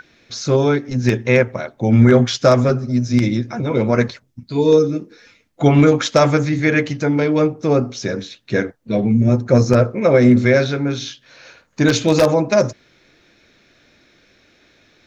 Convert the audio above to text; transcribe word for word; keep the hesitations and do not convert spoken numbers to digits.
pessoa e dizer, epá, como eu gostava de... E dizia, ah não, eu moro aqui o ano todo, como eu gostava de viver aqui também o ano todo, percebes? Quero, de algum modo, causar, não é inveja, mas ter as pessoas à vontade.